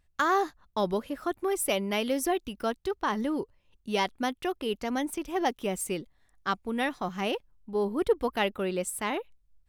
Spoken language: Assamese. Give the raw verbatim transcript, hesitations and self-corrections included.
আহ! অৱশেষত মই চেন্নাইলৈ যোৱাৰ টিকটটো পালোঁ। ইয়াত মাত্ৰ কেইটামান ছিটহে বাকী আছিল। আপোনাৰ সহায়ে বহুত উপকাৰ কৰিলে ছাৰ।